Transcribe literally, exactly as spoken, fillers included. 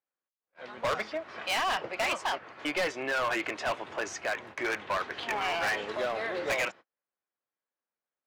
Barbecue? Yeah, we got you some. You guys know how you can tell if a place has got good barbecue, yeah. right? There we go. I gotta